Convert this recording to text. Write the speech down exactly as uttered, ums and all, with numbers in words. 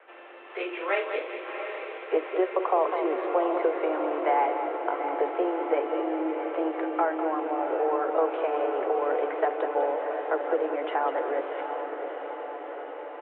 They dread it. It's difficult to explain to a family that um, the things that you think are normal or okay or acceptable are putting your child at risk.